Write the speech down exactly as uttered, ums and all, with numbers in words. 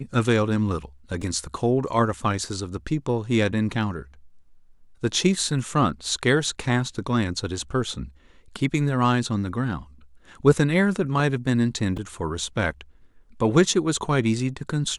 availed him little against the cold artifices of the people he had encountered. The chiefs in front scarce cast a glance at his person, keeping their eyes on the ground, with an air that might have been intended for respect, but which it was quite easy to construe